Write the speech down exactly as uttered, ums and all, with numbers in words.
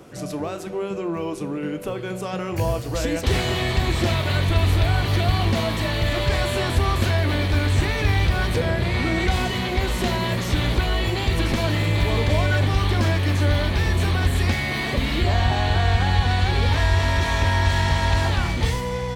Sister rising with a rosary, tucked inside her lingerie. She's getting a job at the circle one day. The business will stay with her cheating attorney. Regarding his sex, she really needs his money. What a wonderful caricature of intimacy. Yeah.